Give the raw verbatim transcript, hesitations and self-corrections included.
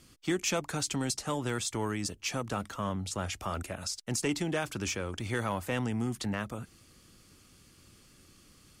Hear Chubb customers tell their stories at chubb.com slash podcast. And stay tuned after the show to hear how a family moved to Napa